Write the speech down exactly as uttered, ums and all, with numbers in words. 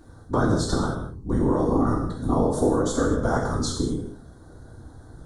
By this time, we were alarmed, and all four started back on speed.